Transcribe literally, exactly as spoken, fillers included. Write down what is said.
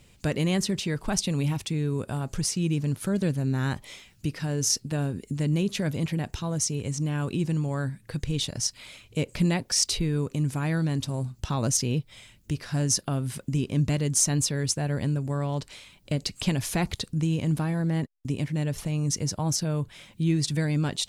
But in answer to your question, we have to uh, proceed even further than that, because the the nature of internet policy is now even more capacious. It connects to environmental policy because of the embedded sensors that are in the world. It can affect the environment. The Internet of Things is also used very much